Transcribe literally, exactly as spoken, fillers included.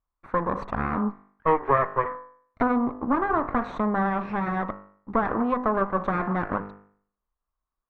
for this job. Exactly. And one other question that I had that we at the Local Job Network